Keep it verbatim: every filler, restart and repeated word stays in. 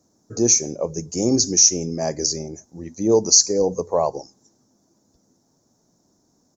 edition of the Games Machine magazine revealed the scale of the problem.